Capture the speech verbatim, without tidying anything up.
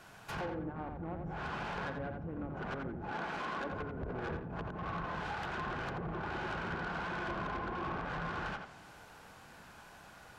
four and a half knots, about ten knots of breeze. That's all the